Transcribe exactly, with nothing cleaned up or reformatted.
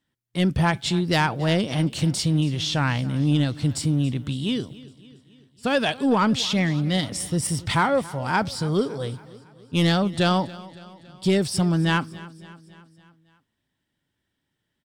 impact you that way and continue to shine and, you know, continue to be you. So I thought, ooh, I'm sharing this. This is powerful. Absolutely. You know, don't give someone that